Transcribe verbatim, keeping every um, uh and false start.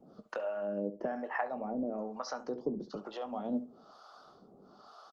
ت- تعمل حاجة معينة، أو مثلا تدخل باستراتيجية معينة.